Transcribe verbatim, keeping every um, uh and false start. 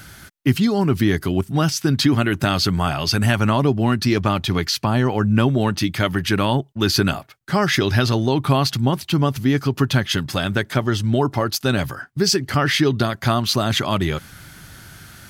If you own a vehicle with less than two hundred thousand miles and have an auto warranty about to expire or no warranty coverage at all, listen up. CarShield has a low-cost month-to-month vehicle protection plan that covers more parts than ever. Visit carshield dot com slash audio.